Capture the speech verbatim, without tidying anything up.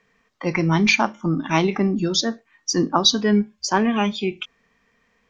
Der Gemeinschaft vom heiligen Josef sind außerdem zahlreiche